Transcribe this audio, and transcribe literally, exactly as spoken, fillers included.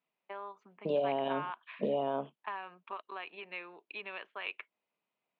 and things like Yeah, that. yeah. Um, but like, you know you know, it's like